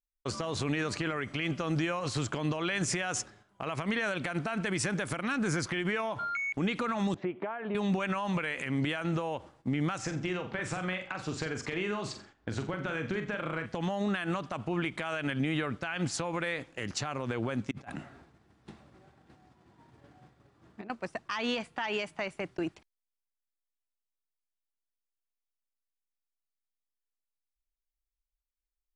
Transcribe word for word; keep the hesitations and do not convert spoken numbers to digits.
Estados Unidos, Hillary Clinton dio sus condolencias a la familia del cantante Vicente Fernández. Escribió: un ícono musical y un buen hombre, enviando mi más sentido pésame a sus seres queridos. En su cuenta de Twitter retomó una nota publicada en el New York Times sobre el charro de Huentitán. Bueno, pues ahí está, ahí está ese tuit.